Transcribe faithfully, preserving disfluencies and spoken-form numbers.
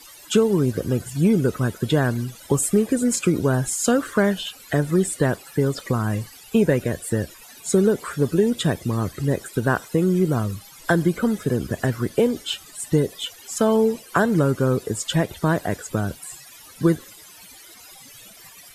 Jewelry that makes you look like the gem, or sneakers and streetwear so fresh, every step feels fly. eBay gets it. So look for the blue check mark next to that thing you love, and be confident that every inch, stitch, sole, and logo is checked by experts. With